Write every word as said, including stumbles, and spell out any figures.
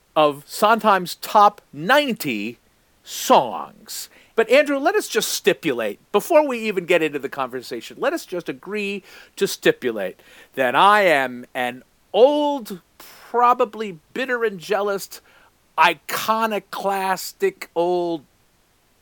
of Sondheim's top ninety songs. But Andrew, let us just stipulate, before we even get into the conversation, let us just agree to stipulate that I am an old, probably bitter and jealous, iconoclastic old